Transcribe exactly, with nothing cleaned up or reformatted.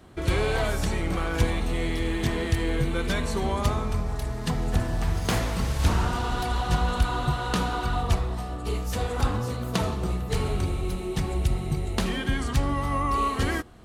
I see my hand, the next one.